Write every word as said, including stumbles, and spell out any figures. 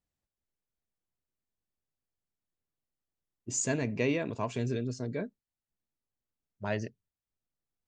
السنه الجايه ما تعرفش هينزل امتى السنه الجايه؟ عايز